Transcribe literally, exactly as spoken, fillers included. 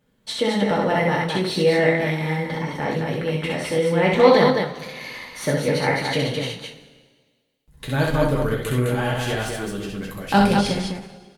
It's just about what I got to here, and I thought you might be interested in what I told him. So here's our exchange. Can I pump the brake? Can I actually ask you a legitimate question? Okay, sure, sure.